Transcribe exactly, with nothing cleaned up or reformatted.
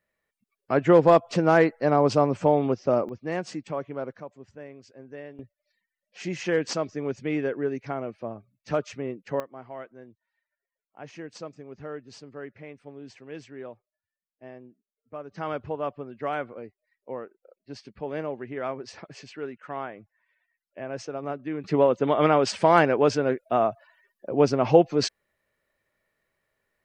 I drove up tonight, and I was on the phone with uh, with Nancy talking about a couple of things, and then she shared something with me that really kind of uh, touched me and tore at my heart, and then I shared something with her, just some very painful news from Israel, and by the time I pulled up on the driveway, or just to pull in over here, I was, I was just really crying, and I said, I'm not doing too well at the moment. I mean, I was fine. It wasn't a, uh, it wasn't a hopeless